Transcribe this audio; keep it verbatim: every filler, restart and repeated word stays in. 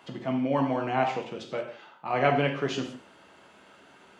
to become more and more natural to us. But like I've been a Christian